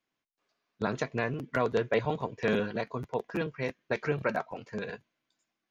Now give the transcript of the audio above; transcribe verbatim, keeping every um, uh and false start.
หลังจากนั้นเราเดินไปห้องของเธอและค้นพบเครื่องเพชรและเครื่องประดับของเธอ